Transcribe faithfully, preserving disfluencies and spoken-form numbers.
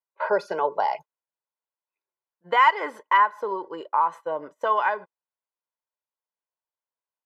personal way. That is absolutely awesome. So I